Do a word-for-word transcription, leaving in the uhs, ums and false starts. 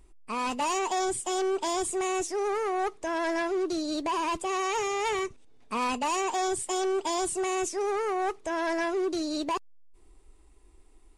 Ada S M S masuk, tolong dibaca. Ada S M S masuk, tolong dibaca.